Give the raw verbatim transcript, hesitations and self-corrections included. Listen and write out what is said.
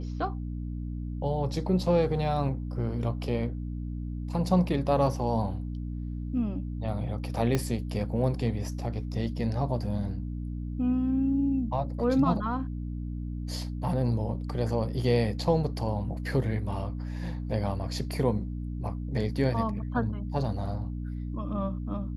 있어? 어, 집 근처에 그냥 그 이렇게 산천길 따라서 응. 그냥 이렇게 달릴 수 있게 공원길 비슷하게 돼 있기는 하거든. 음, 아, 그 지나 얼마나? 나는 뭐 그래서 이게 처음부터 목표를 막 내가 막 십 킬로미터 막 매일 뛰어야 돼 어, 이런 거 못하지. 못하잖아. 응, 응, 응.